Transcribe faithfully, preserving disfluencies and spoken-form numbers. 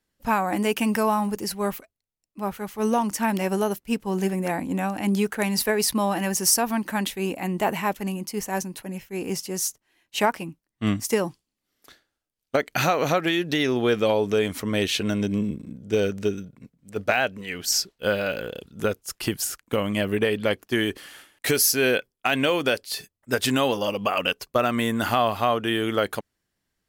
power, and they can go on with this war for, warfare for a long time. They have a lot of people living there, you know, and Ukraine is very small, and it was a sovereign country, and that happening in two thousand twenty-three is just shocking mm. still. Like, how how do you deal with all the information and the the the, the bad news uh, that keeps going every day? Like, do because uh, I know that that you know a lot about it, but I mean, how how do you like